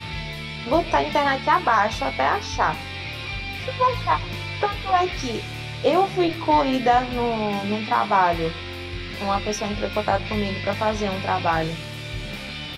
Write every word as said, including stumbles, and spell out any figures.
botar a internet abaixo até achar. Se vai achar. Tanto é que eu fui incluída no, no trabalho. Uma pessoa entrou em contato comigo para fazer um trabalho.